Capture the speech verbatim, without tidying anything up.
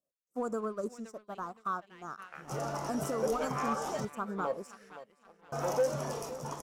for the relationship that I have now. And so one of the things she's talking about is